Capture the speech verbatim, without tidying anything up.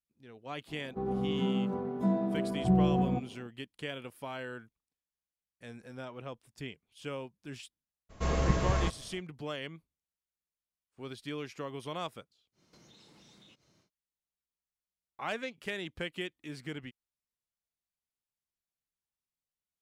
you know, why can't he fix these problems or get Canada fired, and, and that would help the team. So there's three parties who seem to blame for the Steelers' struggles on offense. I think Kenny Pickett is going to be